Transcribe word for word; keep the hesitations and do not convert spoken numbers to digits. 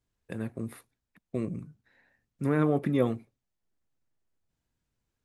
é, né, com, com, não é uma opinião.